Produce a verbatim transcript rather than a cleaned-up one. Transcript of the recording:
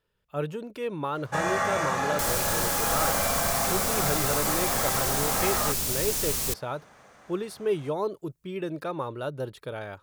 अर्जुन के मानहानि का मामला दर्ज होने के बाद, श्रुति हरिहरन ने कहानियों के एक नए सेट के साथ पुलिस में यौन उत्पीड़न का मामला दर्ज कराया।